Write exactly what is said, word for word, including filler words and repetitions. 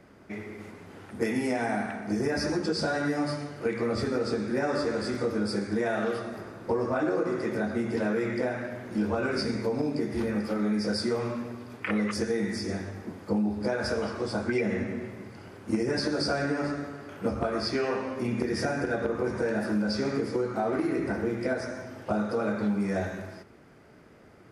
Venía desde hace muchos años reconociendo a los empleados y a los hijos de los empleados por los valores que transmite la beca y los valores en común que tiene nuestra organización con la excelencia, con buscar hacer las cosas bien. Y desde hace unos años nos pareció interesante la propuesta de la Fundación, que fue abrir estas becas para toda la comunidad.